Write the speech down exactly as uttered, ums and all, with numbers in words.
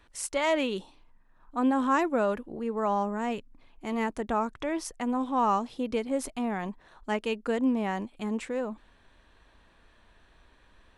Steady! On the high road we were all right, and at the doctor's and the hall he did his errand like a good man and true.